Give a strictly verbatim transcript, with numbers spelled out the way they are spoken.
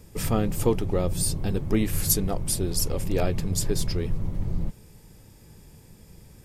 Find photographs and a brief synopsis of the item's history.